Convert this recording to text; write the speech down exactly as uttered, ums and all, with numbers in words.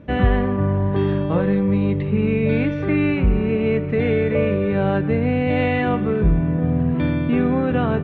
और मीठी सी तेरी यादें अब यूं रात